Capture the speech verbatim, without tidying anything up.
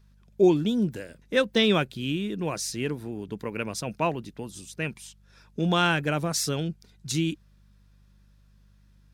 Olinda. Eu tenho aqui no acervo do programa São Paulo de Todos os Tempos uma gravação de